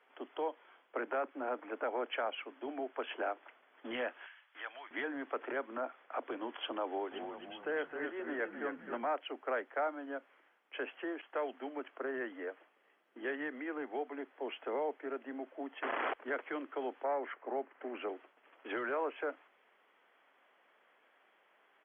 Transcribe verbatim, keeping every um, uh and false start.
то то прыдатнага для таго часу, думаў пасля. Не, яму вельмі патрэбна апынуцца на волі. З тыя хвіліны, як ён намацаў край каменя, часцей стаў думаць пра яе. Яе мілы воблік паўставаў перад ім у куце, як ён калупаў шкроп тузаў. З'яўлялася